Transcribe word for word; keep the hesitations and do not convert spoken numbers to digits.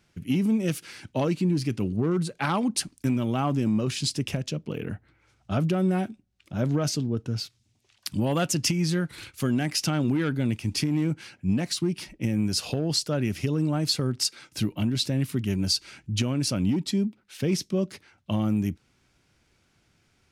Even if all you can do is get the words out and allow the emotions to catch up later. I've done that. I've wrestled with this. Well, that's a teaser for next time. We are going to continue next week in this whole study of healing life's hurts through understanding forgiveness. Join us on YouTube, Facebook, on the